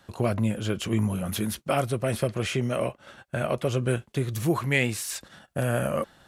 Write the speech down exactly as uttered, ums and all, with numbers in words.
dokładnie rzecz ujmując. Więc bardzo Państwa prosimy o, o to, żeby tych dwóch miejsc